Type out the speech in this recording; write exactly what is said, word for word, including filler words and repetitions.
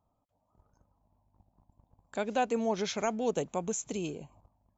когда ты можешь работать побыстрее